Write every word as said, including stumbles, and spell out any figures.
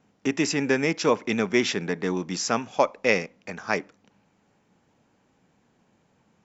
It is in the nature of innovation that there will be some hot air and hype.